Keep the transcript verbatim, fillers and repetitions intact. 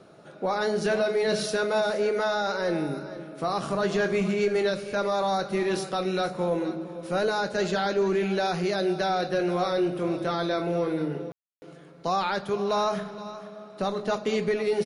وأنزل من السماء ماء فأخرج به من الثمرات رزقا لكم فلا تجعلوا لله أندادا وأنتم تعلمون. طاعة الله ترتقي بالإنسان